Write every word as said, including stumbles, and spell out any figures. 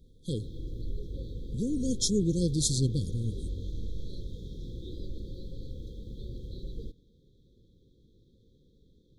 Hey, you're not sure what all this is about, are you?